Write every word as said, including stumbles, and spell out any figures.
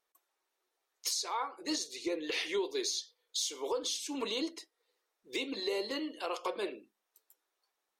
Tesɛa d azedgan leḥyuḍ-is sebɣen s tumlilt d imellalen reqqmen.